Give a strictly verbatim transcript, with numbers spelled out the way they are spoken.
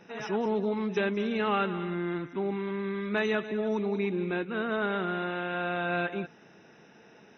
يحشرهم جميعا ثم يكون للملائكة